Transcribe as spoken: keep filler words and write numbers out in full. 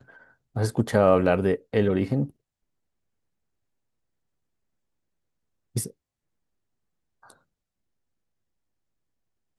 ¿Has escuchado hablar de El Origen? Es-